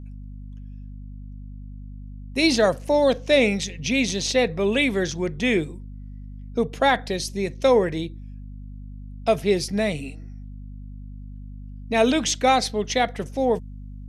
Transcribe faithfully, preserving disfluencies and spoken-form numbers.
These are four things Jesus said believers would do who practice the authority of his name. Now, Luke's Gospel, chapter four,